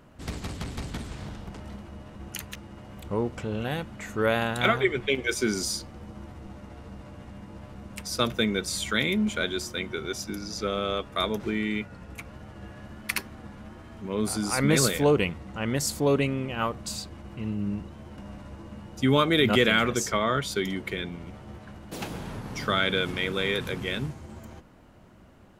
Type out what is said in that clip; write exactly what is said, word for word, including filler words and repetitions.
Oh, Claptrap. I don't even think this is something that's strange. I just think that this is uh, probably Moses. Uh, I miss melee. floating. I miss floating out in. Do you want me to get out of the car so you can try to melee it again?